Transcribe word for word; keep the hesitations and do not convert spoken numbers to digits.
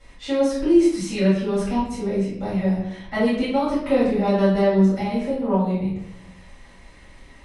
She was pleased to see that he was captivated by her, and it did not occur to her that there was anything wrong in it.